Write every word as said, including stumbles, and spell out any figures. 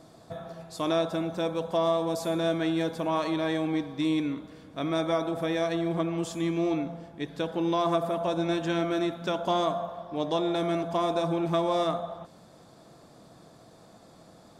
صلاة تبقى وسلاما يترى إلى يوم الدين. أما بعد، فيا أيها المسلمون، اتقوا الله فقد نجا من اتقى وضل من قاده الهوى.